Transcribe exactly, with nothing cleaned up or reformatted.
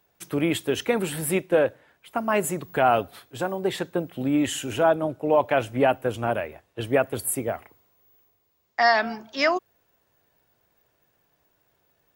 Os turistas, quem vos visita está mais educado, já não deixa tanto lixo, já não coloca as beatas na areia, as beatas de cigarro? Um, eu